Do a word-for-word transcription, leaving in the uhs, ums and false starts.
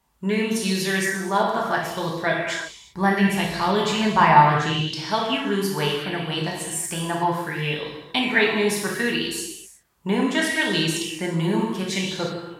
Noom's users love the flexible approach, blending psychology and biology to help you lose weight in a way that's sustainable for you. And great news for foodies. Noom just released the Noom Kitchen Cook